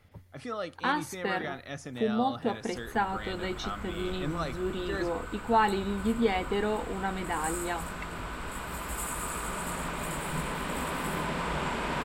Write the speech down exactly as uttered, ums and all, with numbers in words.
Asper fu molto apprezzato dai cittadini di Zurigo, i quali gli diedero una medaglia.